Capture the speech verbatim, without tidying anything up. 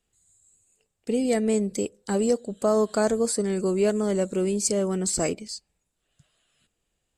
Previamente, había ocupado cargos en el gobierno de la provincia de Buenos Aires.